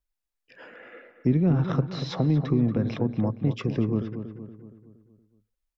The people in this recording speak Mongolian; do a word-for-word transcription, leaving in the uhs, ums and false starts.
Эргэн харахад сумын төвийн барилгууд модны чөлөөгөөр